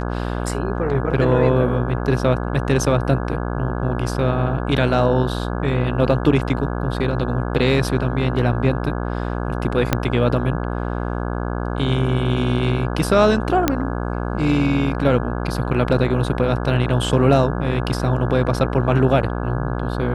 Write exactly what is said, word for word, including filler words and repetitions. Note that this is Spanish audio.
Sí, por mi parte no hay Pero me problema. interesa, bast- me interesa bastante, ¿no? Como quizá ir a lados eh, no tan turísticos, considerando como el precio también y el ambiente, el tipo de gente que va también. Y quizá adentrarme, ¿no? Y claro, pues, quizás con la plata que uno se puede gastar en ir a un solo lado, eh, quizás uno puede pasar por más lugares, ¿no? Entonces